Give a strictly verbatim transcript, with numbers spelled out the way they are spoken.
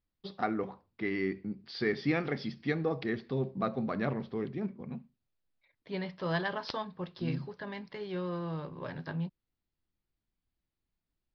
a los que se sigan resistiendo a que esto va a acompañarnos todo el tiempo, ¿no? Tienes toda la razón, porque Mm. justamente yo, bueno, también